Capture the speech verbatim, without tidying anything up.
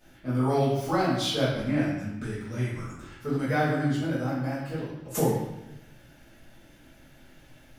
and their old friends stepping in in big labor. For the MacIver News Minute, I'm Matt Kittle. For